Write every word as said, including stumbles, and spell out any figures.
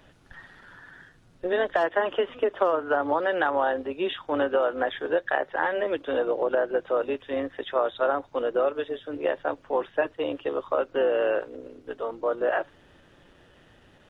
ببینید قطعا کسی که تا زمان نمایندگیش خونه دار نشده قطعا نمیتونه به قول حضرت عالی تو این سه چهار سال هم خونه دار بشه، چون دیگه اصلا فرصت این که بخواد به دنبال